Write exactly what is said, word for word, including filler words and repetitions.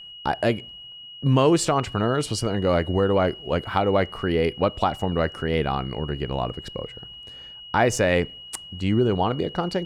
I like most entrepreneurs will sit there and go like, where do I, like, how do I create, what platform do I create on in order to get a lot of exposure? I say, do you really want to be a content